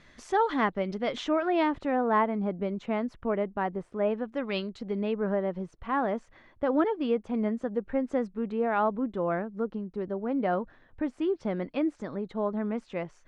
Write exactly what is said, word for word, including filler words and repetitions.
so happened that shortly after Aladdin had been transported by the slave of the ring to the neighborhood of his palace, that one of the attendants of the Princess Buddir al-Buddoor, looking through the window, perceived him and instantly told her mistress.